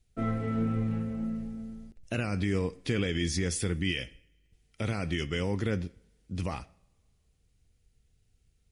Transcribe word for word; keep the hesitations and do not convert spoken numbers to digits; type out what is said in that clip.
Radio Televizija Srbije, Radio Beograd dva.